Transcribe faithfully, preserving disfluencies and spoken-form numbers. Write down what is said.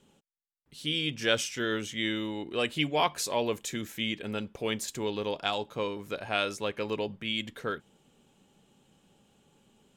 he gestures you, like, he walks all of two feet and then points to a little alcove that has, like, a little bead curtain.